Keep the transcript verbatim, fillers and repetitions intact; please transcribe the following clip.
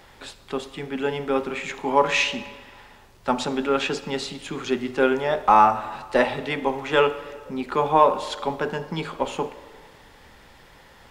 To s tím bydlením bylo trošičku horší. Tam jsem bydlel šest měsíců v ředitelně a tehdy bohužel nikoho z kompetentních osob